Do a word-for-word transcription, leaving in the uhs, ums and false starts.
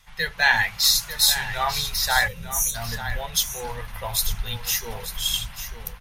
Their bags, the tsunami sirens sounded once more across the bleak shores.